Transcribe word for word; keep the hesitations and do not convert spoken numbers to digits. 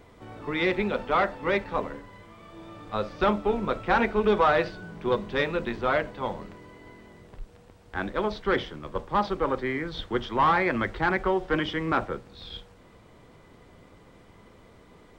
creating a dark gray color. A simple mechanical device to obtain the desired tone. An illustration of the possibilities which lie in mechanical finishing methods.